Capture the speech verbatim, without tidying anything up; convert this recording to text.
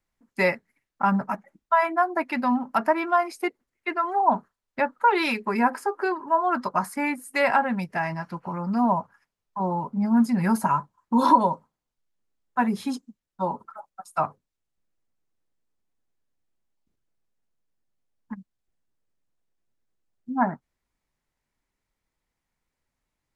で、あの、当たり前なんだけども、当たり前にしてるけども、やっぱり、こう、約束守るとか誠実であるみたいなところの、こう、日本人の良さを、やっぱりひしひしと感じました。はい。